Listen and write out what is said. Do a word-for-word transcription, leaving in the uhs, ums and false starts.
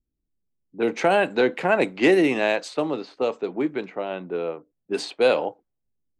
they're trying they're kind of getting at some of the stuff that we've been trying to dispel.